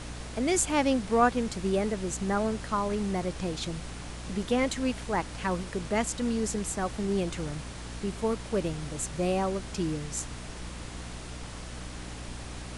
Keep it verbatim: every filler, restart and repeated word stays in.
And this having brought him to the end of his melancholy meditation, he began to reflect how he could best amuse himself in the interim before quitting this vale of tears.